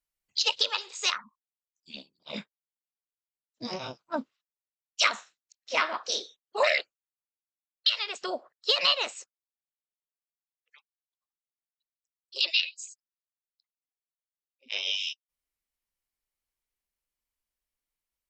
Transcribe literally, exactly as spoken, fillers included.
Jackie maldición. Dios, ¿qué hago aquí? ¿Quién eres tú? ¿Quién eres? ¿Quién eres?